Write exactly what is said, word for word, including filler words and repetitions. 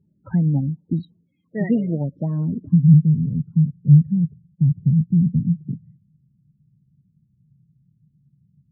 块农地，可是我家旁边就有一块有一块小田地这样子。